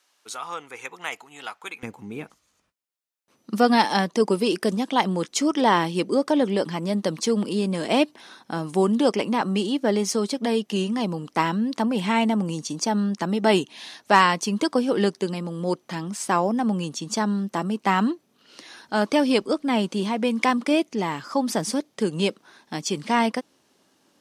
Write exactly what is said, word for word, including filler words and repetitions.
rõ hơn về hiệp ước này cũng như là quyết định này của Mỹ ạ. Vâng ạ, thưa quý vị, cần nhắc lại một chút là Hiệp ước các lực lượng hạt nhân tầm trung I N F à, vốn được lãnh đạo Mỹ và Liên Xô trước đây ký ngày tám tháng mười hai năm một nghìn chín trăm tám mươi bảy và chính thức có hiệu lực từ ngày một tháng sáu năm một nghìn chín trăm tám mươi tám. À, theo hiệp ước này thì hai bên cam kết là không sản xuất, thử nghiệm, à, triển khai các